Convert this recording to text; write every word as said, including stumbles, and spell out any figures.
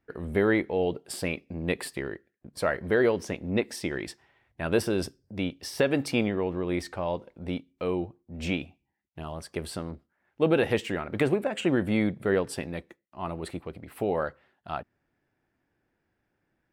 very old Saint Nick series. Sorry, very old Saint Nick series. Now this is the seventeen-year-old release called the O G. Now let's give some a little bit of history on it, because we've actually reviewed very old Saint Nick on a Whiskey Quickie before. Uh,